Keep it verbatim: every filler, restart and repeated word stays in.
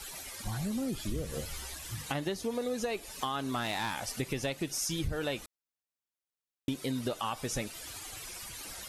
why am I here? And this woman was like on my ass because I could see her like in the office like,